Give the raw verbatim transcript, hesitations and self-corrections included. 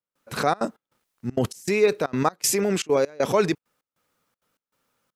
מוציא את המקסימום שהוא היה יכול,